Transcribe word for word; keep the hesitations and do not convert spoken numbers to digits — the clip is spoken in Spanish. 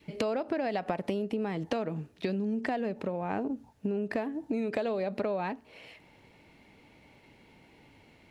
Toro, pero de la parte íntima del toro. Yo nunca lo he probado, nunca, ni nunca lo voy a probar.